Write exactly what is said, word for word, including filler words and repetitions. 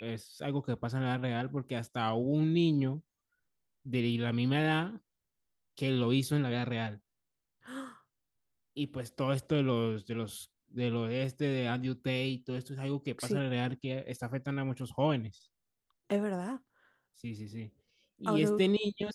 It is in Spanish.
es algo que pasa en la vida real porque hasta hubo un niño de la misma edad que lo hizo en la vida real. Y pues todo esto de los, de los, de lo de este, de Andrew Tate, y todo esto es algo que pasa en la Sí, real que está afectando a muchos jóvenes. es verdad. Sí, sí, sí. Y Ahora, este niño